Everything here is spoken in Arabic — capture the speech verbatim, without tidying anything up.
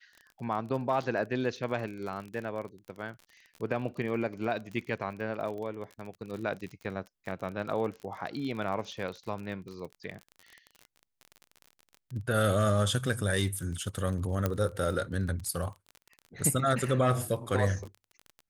هم عندهم بعض الأدلة شبه اللي عندنا برضو، أنت فاهم. وده ممكن يقول لك لا دي دي كانت عندنا الأول، وإحنا ممكن نقول لا دي دي كانت كانت عندنا الأول، وحقيقي ما نعرفش هي أصلها منين بالظبط يعني. انت آه، شكلك لعيب في الشطرنج وانا بدأت اقلق منك بصراحة. بس انا على فكرة بعرف افكر يعني. متوسط.